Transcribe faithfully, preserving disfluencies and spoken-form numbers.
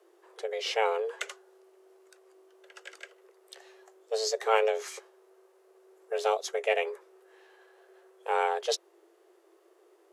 to be shown. This is the kind of results we're getting. Uh, just